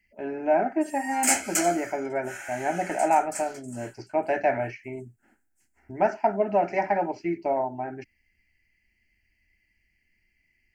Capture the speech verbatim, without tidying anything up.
الأماكن السياحية هناك مش غالية، خلي بالك. يعني عندك القلعة مثلا التذكرة بتاعتها بعشرين. المتحف برضه هتلاقي حاجة بسيطة، ما مش